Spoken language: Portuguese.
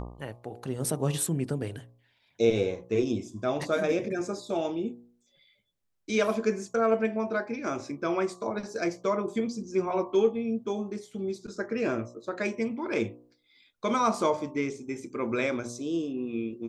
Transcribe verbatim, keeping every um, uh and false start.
É, pô, criança gosta de sumir também, né? É, tem isso. Então, só aí a criança some e ela fica desesperada para encontrar a criança. Então, a história, a história, o filme se desenrola todo em torno desse sumiço dessa criança. Só que aí tem um porém. Como ela sofre desse, desse problema, assim,